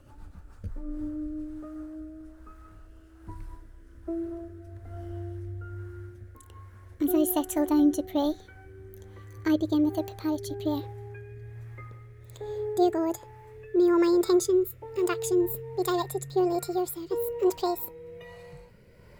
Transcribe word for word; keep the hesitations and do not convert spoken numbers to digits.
As I settle down to pray, I begin with a preparatory prayer. Dear God, may all my intentions and actions be directed purely to your service and praise.